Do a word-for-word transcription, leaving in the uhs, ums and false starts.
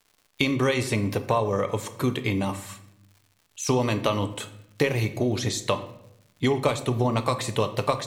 Embracing the Power of Good Enough. Suomentanut Terhi Kuusisto. Julkaistu vuonna kaksituhattakaksi.